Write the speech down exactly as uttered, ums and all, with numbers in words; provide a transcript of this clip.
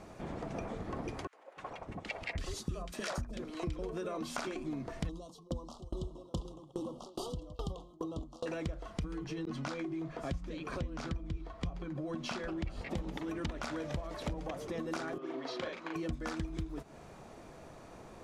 Keep texting me and know that I'm skating, and that's more important than a little bit of pussy. I'll fuck when I'm dead, I got virgins waiting. I stay clean dirty, popping board cherry, stems littered like Redbox robots standing idly. Respect me and bury me with